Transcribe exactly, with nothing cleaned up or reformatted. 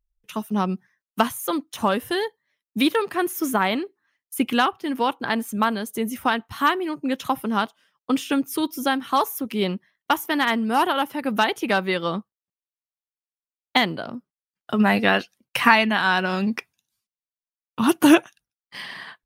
getroffen haben. Was zum Teufel? Wie dumm kannst du sein? Sie glaubt den Worten eines Mannes, den sie vor ein paar Minuten getroffen hat, und stimmt zu, zu seinem Haus zu gehen. Was, wenn er ein Mörder oder Vergewaltiger wäre? Ende. Oh mein Gott, keine Ahnung. What the?